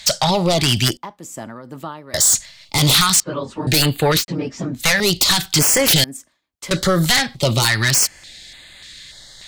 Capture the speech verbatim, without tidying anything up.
already the epicenter of the virus, and hospitals were being forced to make some very tough decisions to prevent the virus